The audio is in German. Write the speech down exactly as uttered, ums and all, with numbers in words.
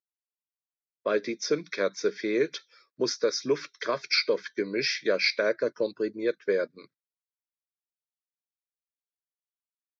Weil die Zündkerze fehlt, muss das Luft-Kraftstoff-Gemisch ja stärker komprimiert werden.